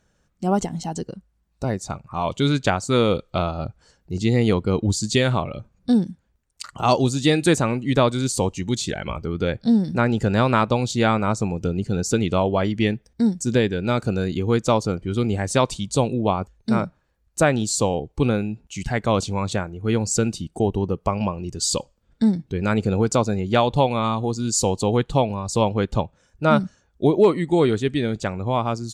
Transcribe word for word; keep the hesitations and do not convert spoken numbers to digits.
你要不要讲一下这个代偿？好，就是假设呃，你今天有个五十间好了，嗯，好，五十间最常遇到就是手举不起来嘛，对不对？嗯，那你可能要拿东西啊，拿什么的，你可能身体都要歪一边，嗯之类的，那可能也会造成，比如说你还是要提重物啊，那在你手不能举太高的情况下，你会用身体过多的帮忙你的手，嗯，对，那你可能会造成你的腰痛啊，或是手肘会痛啊，手腕会痛。那、嗯、我我有遇过有些病人讲的话，他是